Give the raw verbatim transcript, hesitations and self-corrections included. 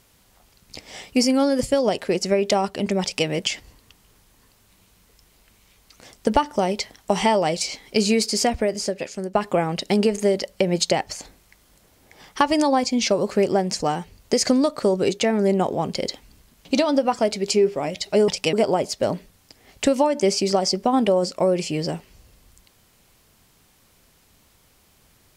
Using only the fill light creates a very dark and dramatic image. The backlight, or hair light, is used to separate the subject from the background and give the image depth. Having the light in shot will create lens flare. This can look cool but is generally not wanted. You don't want the backlight to be too bright or you'll get light spill. To avoid this, use lights with barn doors or a diffuser.